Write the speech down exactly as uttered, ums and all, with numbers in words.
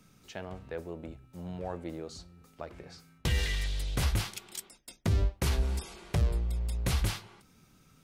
channel, there will be more videos like this.